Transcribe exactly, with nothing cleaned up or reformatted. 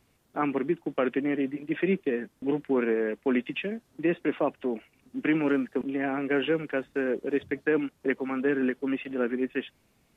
Am vorbit cu partenerii din diferite grupuri politice despre faptul, în primul rând, că ne angajăm ca să respectăm recomandările Comisiei de la Veneția